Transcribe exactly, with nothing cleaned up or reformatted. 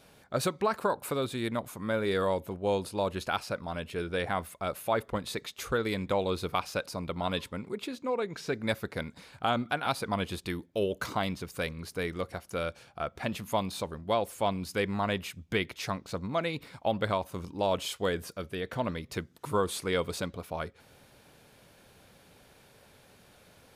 Uh, so BlackRock, for those of you not familiar, are the world's largest asset manager. They have uh, five point six trillion dollars of assets under management, which is not insignificant. Um, and asset managers do all kinds of things. They look after uh, pension funds, sovereign wealth funds. They manage big chunks of money on behalf of large swathes of the economy, to grossly oversimplify.